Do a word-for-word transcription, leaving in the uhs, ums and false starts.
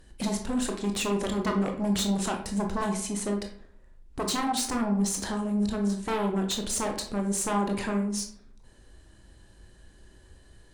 "It is perfectly true that I did not mention the fact to the police," he said. "But you understand, Mister Tarling, that I was very much upset by the sad occurrence.